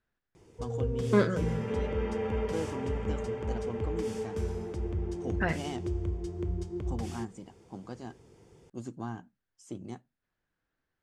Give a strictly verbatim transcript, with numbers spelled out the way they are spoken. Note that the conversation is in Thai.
บางคนมีเตอร์คนนี้เตอร์คนแต่ละคนก็ไม่เหมือนกันผมแค่พอผมอ่านเสร็จผมก็จะรู้สึกว่าสิ่งเนี้ย